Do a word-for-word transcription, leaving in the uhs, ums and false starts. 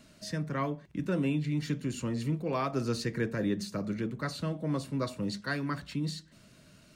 Central e também de instituições vinculadas à Secretaria de Estado de Educação, como as fundações Caio Martins